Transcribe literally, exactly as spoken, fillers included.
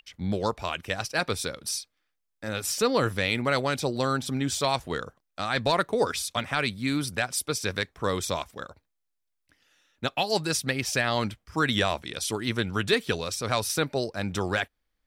more podcast episodes. In a similar vein, when I wanted to learn some new software, I bought a course on how to use that specific pro software. Now, all of this may sound pretty obvious or even ridiculous of how simple and direct